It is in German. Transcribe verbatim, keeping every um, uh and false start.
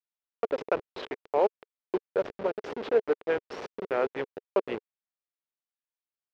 das dann nicht gekauft und das humanistische Wilhelmsgymnasium in Berlin.